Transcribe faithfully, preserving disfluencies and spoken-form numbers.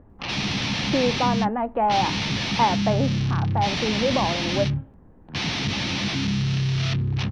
คือตอนนั้นนะแกแอบไปหาแฟนจริงไม่บอกเลยเว้ย